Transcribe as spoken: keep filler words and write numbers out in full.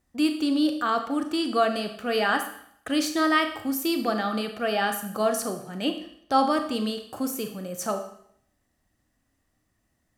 यदि तिमी आपूर्ति गर्ने प्रयास कृष्णलाई खुसी बनाउने प्रयास गर्छौ भने तब तिमी खुसी हुनेछौ।